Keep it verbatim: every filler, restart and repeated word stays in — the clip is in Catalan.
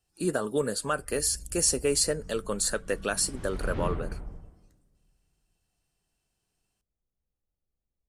i d'algunes marques que segueixen el concepte clàssic del revòlver.